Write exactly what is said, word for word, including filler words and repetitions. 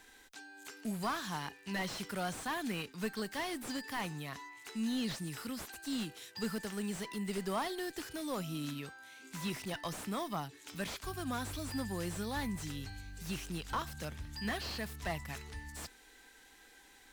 Увага! Наші круасани викликають звикання. Ніжні, хрусткі, виготовлені за індивідуальною технологією. Їхня основа – вершкове масло з Нової Зеландії. Їхній автор – наш шеф-пекар.